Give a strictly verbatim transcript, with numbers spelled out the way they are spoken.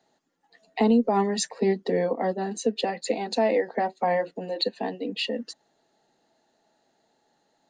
Any bombers cleared through are then subject to anti-aircraft fire from the defending ships.